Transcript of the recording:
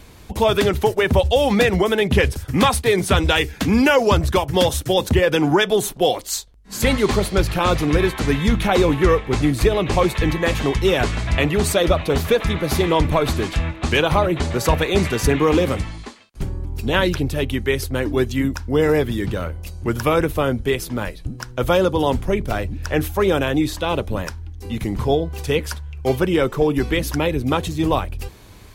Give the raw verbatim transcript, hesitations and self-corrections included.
Clothing and footwear for all men, women and kids. Must end Sunday. No one's got more sports gear than Rebel Sports. Send your Christmas cards and letters to the U K or Europe with New Zealand Post International Air and you'll save up to fifty percent on postage. Better hurry, this offer ends December eleventh. Now you can take your best mate with you wherever you go with Vodafone Best Mate. Available on prepay and free on our new starter plan. You can call, text or video call your best mate as much as you like.